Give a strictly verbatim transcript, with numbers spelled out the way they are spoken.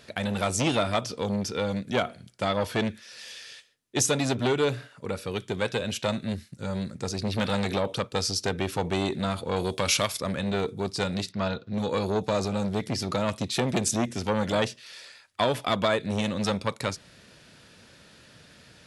einen Rasierer hat. Und ähm, ja, daraufhin ist dann diese blöde oder verrückte Wette entstanden, ähm, dass ich nicht mehr dran geglaubt habe, dass es der B V B nach Europa schafft. Am Ende wurde es ja nicht mal nur Europa, sondern wirklich sogar noch die Champions League. Das wollen wir gleich aufarbeiten hier in unserem Podcast.